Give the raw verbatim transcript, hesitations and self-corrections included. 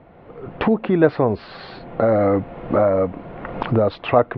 two key lessons uh, uh, that struck